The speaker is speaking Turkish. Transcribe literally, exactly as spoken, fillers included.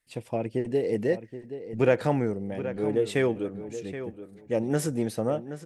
şey fark ede ede bırakamıyorum yani. Böyle şey oluyorum sürekli. Yani nasıl diyeyim sana?